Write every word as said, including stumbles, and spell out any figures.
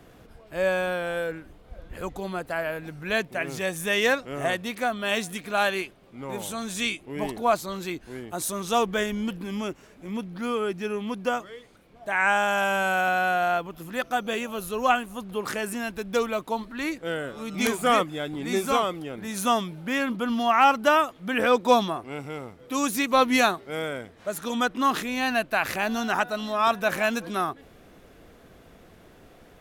الحكومه تاع البلاد تاع الجزائر هذيك ماهيش ديكلاري في سونجي. بوركوا سونجي سونجاو باش يمد يمدوا يديروا مده تاع بوتفليقه باش يفزوا رواحهم يفضوا الخزينه تاع الدوله كومبلي ويديروا نظام يعني نظام يعني نظام بين بالمعارضه بالحكومه تو سي با بيان باسكو ماتنون خيانه تاع خانونا حتى المعارضه خانتنا